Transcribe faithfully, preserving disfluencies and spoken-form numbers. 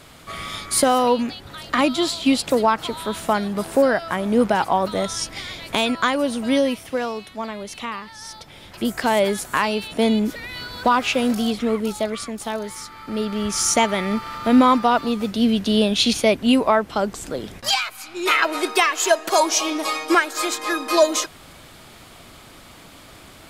So I just used to watch it for fun before I knew about all this, and I was really thrilled when I was cast because I've been watching these movies ever since I was maybe seven. My mom bought me the D V D and she said, "You are Pugsley." Yes! Now with a dash of potion, my sister blows.